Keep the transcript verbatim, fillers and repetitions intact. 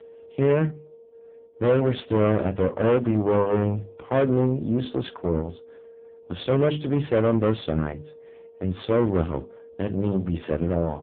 Here, they were still at their old bewildering, pardoning, useless quarrels, with so much to be said on both sides, and so little that need be said at all.